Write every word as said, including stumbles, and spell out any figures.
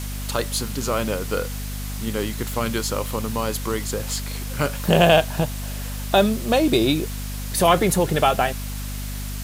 types of designer that, you know, you could find yourself on a Myers-Briggs-esque. um, maybe. So I've been talking about that